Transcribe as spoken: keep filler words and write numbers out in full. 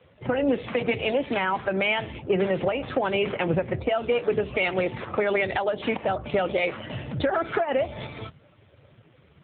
Putting the spigot in his mouth. The man is in his late twenties and was at the tailgate with his family. It's clearly an L S U tailgate. To her credit,